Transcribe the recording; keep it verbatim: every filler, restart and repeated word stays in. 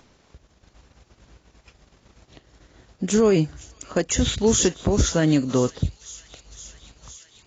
джой хочу слушать пошлый анекдот